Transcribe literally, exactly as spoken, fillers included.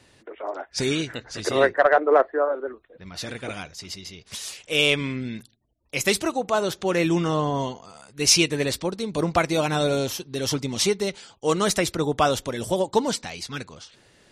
Entonces ahora. Sí, sí, sí. Recargando las ciudades de luces. Demasiado recargar, sí, sí, sí. Eh, ¿Estáis preocupados por el uno de siete del Sporting, por un partido ganado de los, de los últimos siete, o no estáis preocupados por el juego? ¿Cómo estáis, Marcos?